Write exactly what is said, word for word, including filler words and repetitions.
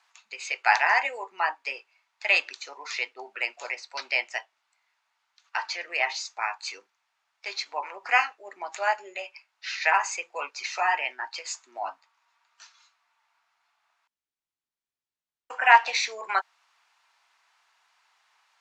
de separare urmat de trei piciorușe duble în corespondență aceluiași spațiu. Deci vom lucra următoarele șase colțișoare în acest mod. Lucrate și următoarele.